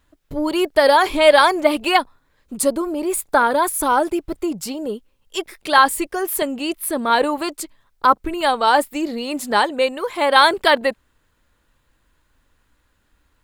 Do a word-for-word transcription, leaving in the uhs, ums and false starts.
ਪੂਰੀ ਤਰ੍ਹਾਂ ਹੈਰਾਨ ਰਹਿ ਗਿਆ ਜਦੋਂ ਮੇਰੀ ਸਤਾਰਾਂ ਸਾਲ ਦੀ ਭਤੀਜੀ ਨੇ ਇੱਕ ਕਲਾਸੀਕਲ ਸੰਗੀਤ ਸਮਾਰੋਹ ਵਿੱਚ ਆਪਣੀ ਆਵਾਜ਼ ਦੀ ਰੇਂਜ ਨਾਲ ਮੈਨੂੰ ਹੈਰਾਨ ਕਰ ਦਿੱਤਾ।